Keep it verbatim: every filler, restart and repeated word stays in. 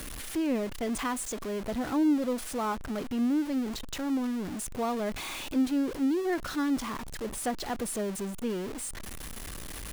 feared fantastically that her own little flock might be moving into turmoil and squalor, into nearer contact with such episodes as these.